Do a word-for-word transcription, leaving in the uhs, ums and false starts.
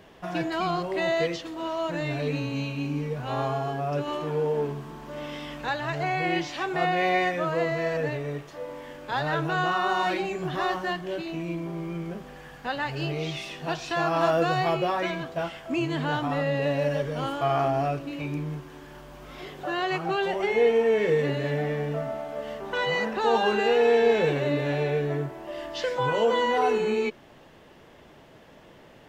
תינוקת שמורי הטוב, על האש המבוערת, על המים הדקים, על האיש השב הביתה מן המרחקים, על כל אלה, על כל אלה, שמור נא לי